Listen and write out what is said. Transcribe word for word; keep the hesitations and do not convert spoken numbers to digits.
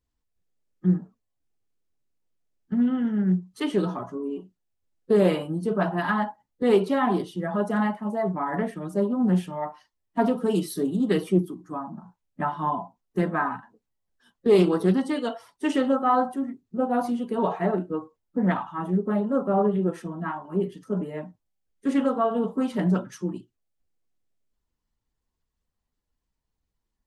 嗯嗯，这是个好主意。对，你就把它按，对，这样也是。然后将来他在玩儿的时候，在用的时候，他就可以随意的去组装了。然后，对吧？对，我觉得这个就是乐高，就是乐高，其实给我还有一个困扰哈，就是关于乐高的这个收纳，我也是特别，就是乐高这个灰尘怎么处理？